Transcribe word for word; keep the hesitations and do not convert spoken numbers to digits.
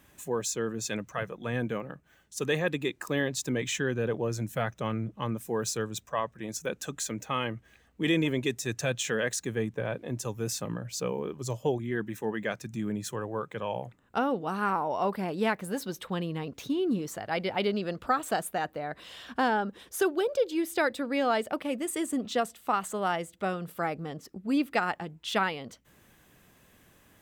Forest Service and a private landowner. So they had to get clearance to make sure that it was in fact on, on the Forest Service property. And so that took some time. We didn't even get to touch or excavate that until this summer. So it was a whole year before we got to do any sort of work at all. Oh, wow. Okay. Yeah, because this was twenty nineteen, you said. I, di- I didn't even process that there. Um, so when did you start to realize, okay, this isn't just fossilized bone fragments. We've got a giant?